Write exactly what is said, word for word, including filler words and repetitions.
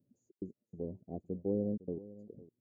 This is over after boiling or roasting.